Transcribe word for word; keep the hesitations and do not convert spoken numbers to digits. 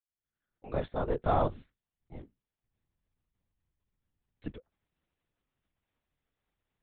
Um gajo está deitado. Tipo,